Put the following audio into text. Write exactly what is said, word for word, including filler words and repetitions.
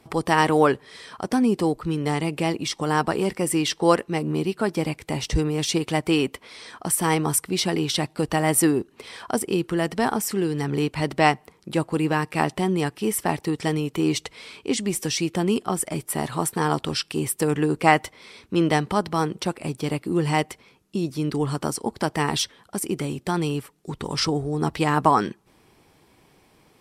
állapotáról. A tanítók minden reggel iskolába érkezéskor megmérik a gyerek testhőmérsékletét. A szájmaszk viselések kötelező. Az épületbe a szülő nem léphet be. Gyakorivá kell tenni a kézfertőtlenítést, és biztosítani az egyszer használatos kéztörlőket. Minden padban csak egy gyerek ülhet, így indulhat az oktatás az idei tanév utolsó hónapjában.